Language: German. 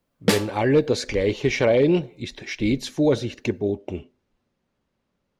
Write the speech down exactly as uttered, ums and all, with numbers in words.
Wenn alle das Gleiche schreien, ist stets Vorsicht geboten.